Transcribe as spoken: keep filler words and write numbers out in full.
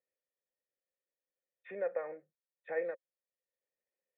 Chinatown, China